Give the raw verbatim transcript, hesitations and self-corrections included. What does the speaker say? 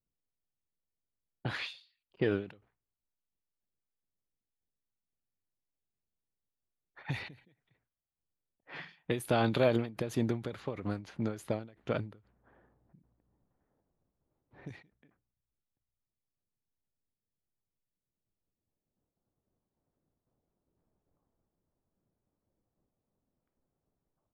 Qué duro. Estaban realmente haciendo un performance, no estaban actuando.